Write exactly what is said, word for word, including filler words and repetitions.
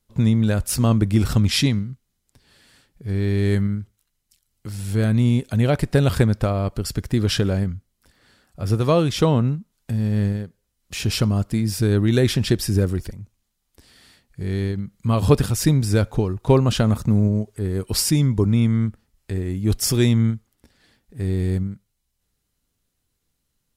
נותנים לעצמם בגיל חמישים, ואני אני רק אתן לכם את הפרספקטיבה שלהם. אז הדבר הראשון ששמעתי זה relationships is everything. מערכות יחסים זה הכל. כל מה שאנחנו עושים, בונים, יוצרים,